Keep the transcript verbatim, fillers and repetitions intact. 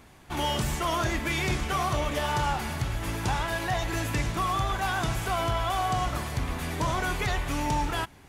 Soy Victoria, alegres de corazón, porque tu